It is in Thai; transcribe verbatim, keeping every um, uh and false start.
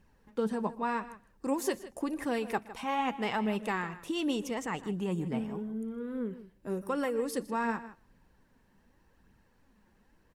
ตัวเธอบอกว่ารู้สึกคุ้นเคยกับแพทย์ในอเมริกาที่มีเชื้อสายอินเดียอยู่แล้วเออก็เลยรู้สึกว่า